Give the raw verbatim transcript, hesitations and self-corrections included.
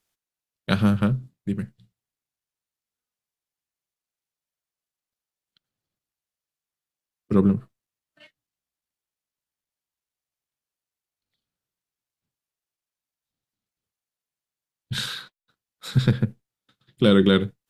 Ajá, ajá, dime. Problema. Claro, claro.